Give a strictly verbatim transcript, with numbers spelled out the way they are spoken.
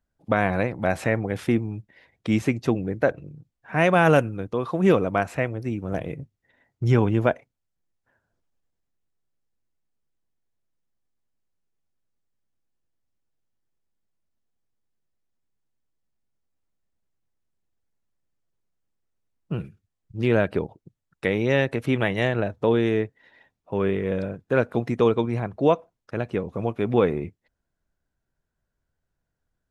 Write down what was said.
Bà đấy, bà xem một cái phim Ký sinh trùng đến tận hai ba lần rồi, tôi không hiểu là bà xem cái gì mà lại nhiều như vậy. Ừ. Như là kiểu cái cái phim này nhá, là tôi hồi ờ, tức là công ty tôi là công ty Hàn Quốc, thế là kiểu có một cái buổi